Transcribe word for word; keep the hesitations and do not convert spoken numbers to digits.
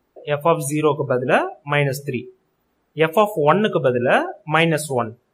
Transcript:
f of zero க்கு பதிலா minus three, f of one க்கு பதிலா minus one.